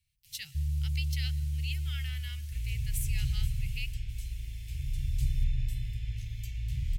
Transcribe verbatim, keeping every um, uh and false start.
च अपि च म्रियमाणानां कृते तस्याः गृहे